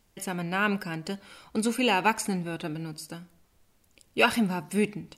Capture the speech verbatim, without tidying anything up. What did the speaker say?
seltsamen Namen kannte und so viele Erwachsenenwörter benutzte. Joachim war wütend.